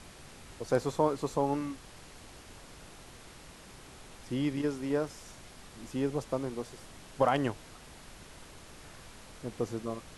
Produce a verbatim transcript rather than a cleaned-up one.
O sea, esos son, esos son, sí, diez días. Sí, es bastante, entonces, por año. Entonces, no.